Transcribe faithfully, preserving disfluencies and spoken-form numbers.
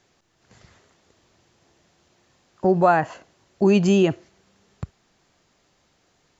убавь уйди